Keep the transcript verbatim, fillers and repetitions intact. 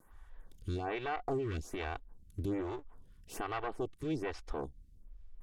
লাইলা আৰু ৰাছিয়া দুয়ো চানাবাছতকৈ জ্যেষ্ঠ।